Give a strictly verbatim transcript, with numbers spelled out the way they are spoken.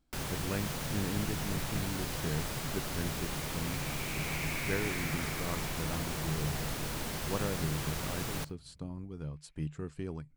At length, in indignation and despair, the prince exclaimed, "Verily these gods that I adore, what are they but idols of stone without speech or feeling?